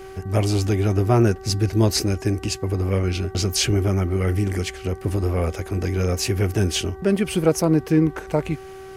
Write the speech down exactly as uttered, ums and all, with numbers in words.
Bardzo zdegradowane, zbyt mocne tynki spowodowały, że zatrzymywana była wilgoć, która powodowała taką degradację wewnętrzną. Będzie przywracany tynk taki,